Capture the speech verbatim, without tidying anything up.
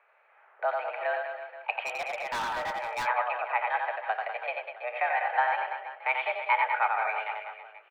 include accumulated analysis and networking professionals to facilitate nutrient learning, friendship, and cooperation.